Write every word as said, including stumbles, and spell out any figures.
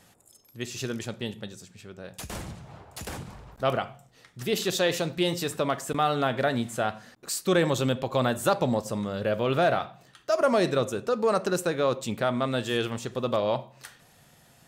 dwieście siedemdziesiąt pięć będzie, coś mi się wydaje. Dobra. dwieście sześćdziesiąt pięć jest to maksymalna granica, z której możemy pokonać za pomocą rewolwera. Dobra, moi drodzy, to było na tyle z tego odcinka. Mam nadzieję, że wam się podobało.